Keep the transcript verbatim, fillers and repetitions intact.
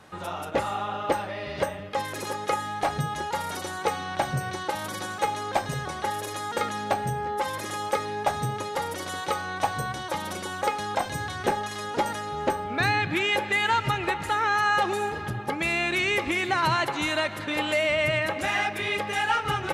मैं भी तेरा मंगता हूँ, मेरी भी लाज रख ले।